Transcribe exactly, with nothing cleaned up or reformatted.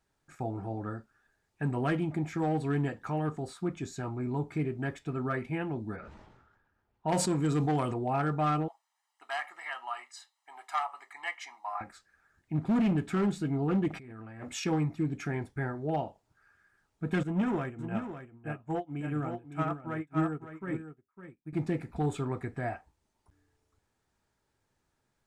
phone holder, and the lighting controls are in that colorful switch assembly located next to the right handle grid. Also visible are the water bottle, the back of the headlights, and the top of the connection box, including the turn signal indicator lamps showing through the transparent wall. But there's a new item now, new item that voltmeter on the top right rear of the crate. We can take a closer look at that.